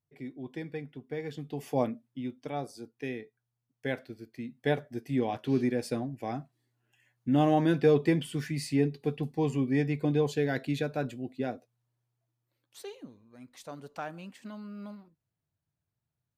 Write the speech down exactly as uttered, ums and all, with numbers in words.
que o tempo em que tu pegas no telefone e o trazes até perto de ti, perto de ti ou à tua direção, vá, normalmente é o tempo suficiente para tu pôs o dedo e quando ele chega aqui já está desbloqueado. Sim, em questão de timings, não, não...